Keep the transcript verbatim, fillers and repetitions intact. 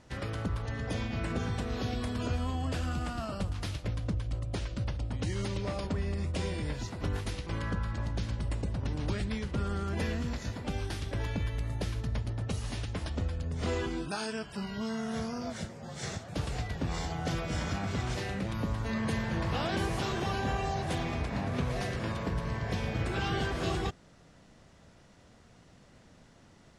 Light up the world. Light up the world. Light up the world.